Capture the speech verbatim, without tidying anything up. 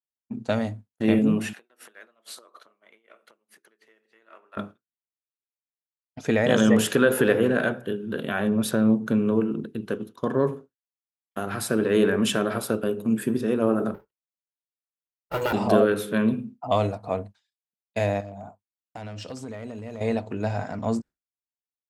تمام، هي فهمتني؟ المشكلة في العيلة نفسها أكتر ما إيه، أكتر من فكرة هي رجالة أو لأ. في العيلة يعني إزاي؟ المشكلة في العيلة قبل ال يعني مثلًا ممكن نقول أنت بتقرر على حسب العيلة، مش على حسب هيكون في بيت عيلة والّا لأ، في أنا هاقول الجواز، فاهمني؟ هاقول لك، هاقول لك. آآ أنا مش قصدي العيلة اللي هي العيلة كلّها، أنا قصدي